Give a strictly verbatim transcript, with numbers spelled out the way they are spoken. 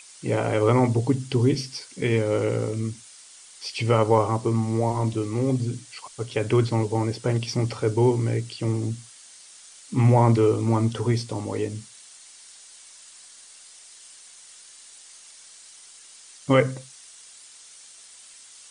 Il y a vraiment beaucoup de touristes et euh, si tu veux avoir un peu moins de monde, je crois qu'il y a d'autres endroits en Espagne qui sont très beaux, mais qui ont moins de, moins de touristes en moyenne. Ouais,